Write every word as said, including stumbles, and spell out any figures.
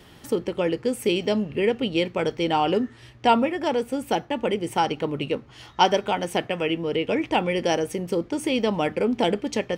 சொத்துக்களுக்கு சேதம் இழப்பு ஏற்படுத்தினாலும் தமிழக அரசு சட்டப்படி விசாரிக்க முடியும். அதற்கான சட்ட வழிமுறைகள் தமிழக அரசின் சொத்து சேதம் மற்றும் தடுப்புச் சட்ட